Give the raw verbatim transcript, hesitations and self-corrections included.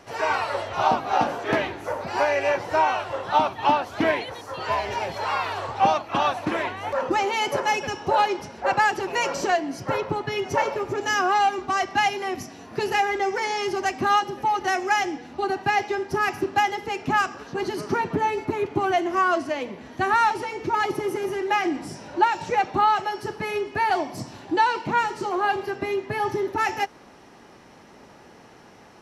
Sound of the streets. Play the sound of our streets. Play the sound of our streets. We're here to make the point about evictions. People being taken from their home by bailiffs because they're in arrears or they can't afford their rent, or the bedroom tax, the benefit cap, which is crippling people in housing. The housing crisis is immense. Luxury apartments are being built. No council homes are being built. In fact,